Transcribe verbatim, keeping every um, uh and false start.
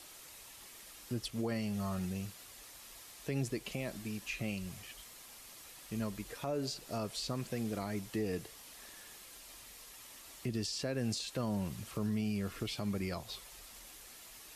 that's weighing on me, things that can't be changed. You know, because of something that I did, it is set in stone for me or for somebody else.